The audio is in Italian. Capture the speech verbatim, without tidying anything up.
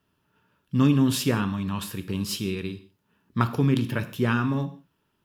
Noi non siamo i nostri pensieri, ma come li trattiamo